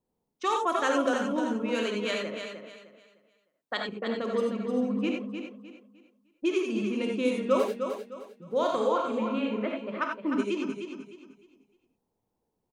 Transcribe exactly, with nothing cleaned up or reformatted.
Copatal nga dum violé ñende tati pentagon di dum git idi di dina keedi dow goto wo ina heedi neɗɗe hakkunde ɗiɗi